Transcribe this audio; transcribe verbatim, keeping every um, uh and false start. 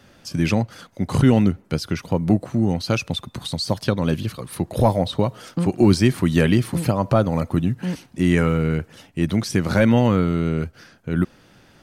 C'est des gens qui ont cru en eux, parce que je crois beaucoup en ça. Je pense que pour s'en sortir dans la vie, il faut croire en soi, il faut mmh. oser, il faut y aller, il faut mmh. faire un pas dans l'inconnu. Mmh. Et, euh, et donc, c'est vraiment... Euh, le